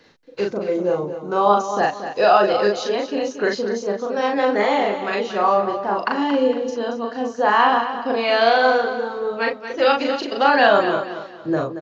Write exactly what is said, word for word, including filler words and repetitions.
Eu também não. Nossa, eu, olha, eu tinha aqueles crushes assim, quando eu era, né, mais jovem e tal. Ai, eu vou casar com coreano, vai ser uma vida tipo dorama. Não.